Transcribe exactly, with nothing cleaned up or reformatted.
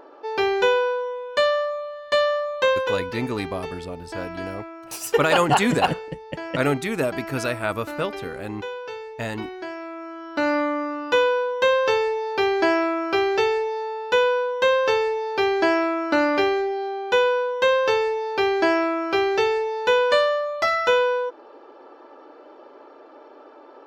With like dingly bobbers on his head, you know? But I don't do that. I don't do that because I have a filter and and